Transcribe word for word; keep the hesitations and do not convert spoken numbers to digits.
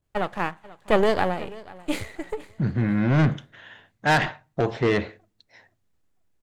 หรอกค่ะจะเลือกอะไรอือหืออ่ะโอเค